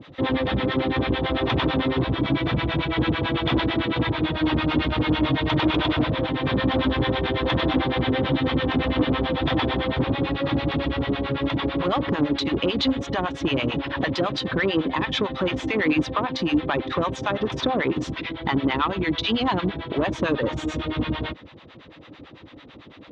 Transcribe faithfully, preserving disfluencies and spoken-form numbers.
Welcome to Agents Dossier, a Delta Green actual play series brought to you by twelve-Sided Stories. And now your G M, Wes Otis.